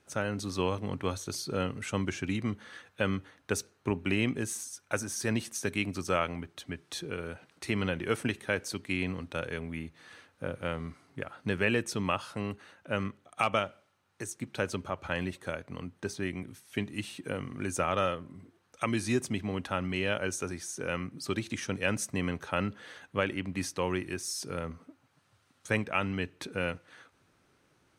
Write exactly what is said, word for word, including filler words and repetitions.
Schlagzeilen zu sorgen und du hast es äh, schon beschrieben. Ähm, das Problem ist, also es ist ja nichts dagegen zu sagen, mit, mit äh, Themen an die Öffentlichkeit zu gehen und da irgendwie äh, ähm, ja, eine Welle zu machen. Ähm, aber es gibt halt so ein paar Peinlichkeiten und deswegen finde ich, ähm, Lezada amüsiert es mich momentan mehr, als dass ich es ähm, so richtig schon ernst nehmen kann, weil eben die Story ist, äh, fängt an mit äh,